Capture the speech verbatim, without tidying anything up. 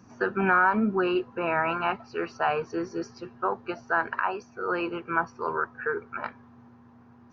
of non-weight-bearing exercises is to focus on isolated muscle recruitment.